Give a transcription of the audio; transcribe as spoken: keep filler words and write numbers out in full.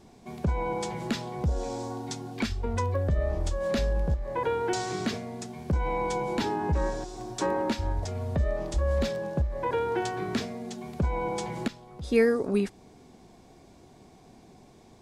Here we